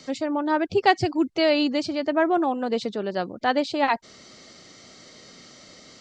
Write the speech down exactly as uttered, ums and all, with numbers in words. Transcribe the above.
মানুষের মনে হবে ঠিক আছে ঘুরতে এই দেশে যেতে পারবো না, অন্য দেশে চলে যাব, তাদের সেই